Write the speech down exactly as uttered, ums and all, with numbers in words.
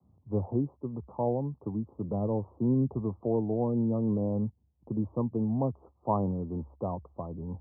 The haste of the column to reach the battle seemed to the forlorn young man to be something much finer than stout fighting.